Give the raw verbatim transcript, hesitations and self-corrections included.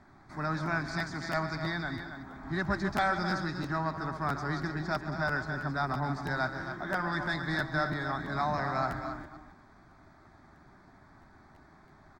when I was running sixth or seventh again, and he didn't put two tires on this week. He drove up to the front, so he's going to be a tough competitor. It's going to come down to Homestead. I, I got to really thank V F W and, and all our uh,